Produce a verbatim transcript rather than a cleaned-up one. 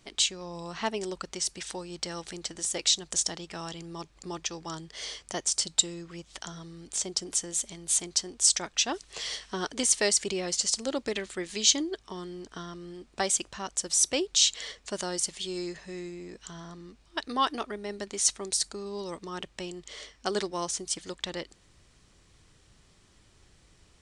that you're having a look at this before you delve into the section of the study guide in mod Module one that's to do with um, sentences and sentence structure. Uh, this first video is just a little bit of revision on um, basic parts of speech for those of you who um, might not remember this from school, or it might have been a little while since you've looked at it